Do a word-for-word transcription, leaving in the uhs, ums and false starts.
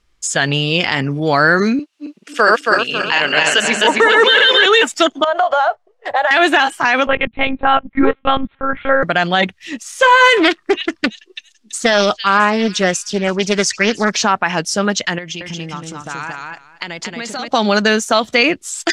sunny and warm for, for me. I don't know. Sunny, sunny, really, it's still bundled up. And I was outside with like a tank top, goosebumps for sure. But I'm like, sun! So I just, you know, we did this great workshop. I had so much energy, energy coming, coming off of that. that. And I took and myself I took my- on one of those self dates.